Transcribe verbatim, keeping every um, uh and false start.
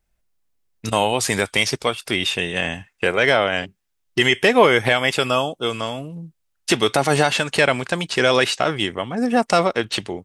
Nossa, ainda tem esse plot twist aí, é. Que é legal, é. E me pegou, eu realmente eu não, eu não. Tipo, eu tava já achando que era muita mentira ela estar viva, mas eu já tava, eu, tipo,